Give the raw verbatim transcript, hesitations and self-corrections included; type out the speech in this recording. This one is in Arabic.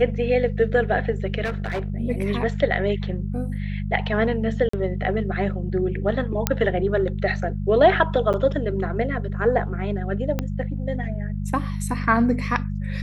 الحاجات دي هي اللي بتفضل بقى في الذاكرة بتاعتنا، عندك يعني مش حق. بس الأماكن، اه لا كمان الناس اللي بنتقابل معاهم دول، ولا المواقف الغريبة اللي بتحصل، والله حتى الغلطات اللي بنعملها بتعلق معانا ودينا بنستفيد منها يعني. صح صح، عندك حق.